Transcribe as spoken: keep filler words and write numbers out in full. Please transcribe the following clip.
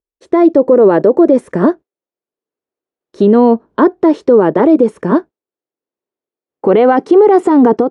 来たいところはどこですか？昨日会った人は誰ですか？これは木村さんが撮っ